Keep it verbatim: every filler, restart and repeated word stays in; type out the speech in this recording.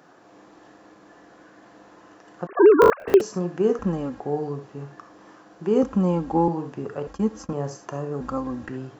песни бедные голуби, бедные голуби, отец не оставил голубей.